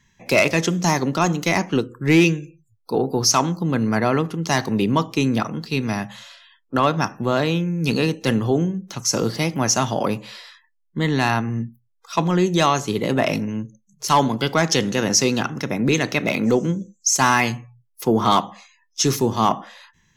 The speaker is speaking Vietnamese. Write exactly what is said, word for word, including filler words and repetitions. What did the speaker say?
Kể cả chúng ta cũng có những cái áp lực riêng của cuộc sống của mình, mà đôi lúc chúng ta cũng bị mất kiên nhẫn khi mà đối mặt với những cái tình huống thật sự khác ngoài xã hội. Nên là không có lý do gì để bạn sau một cái quá trình các bạn suy ngẫm, các bạn biết là các bạn đúng, sai, phù hợp, chưa phù hợp,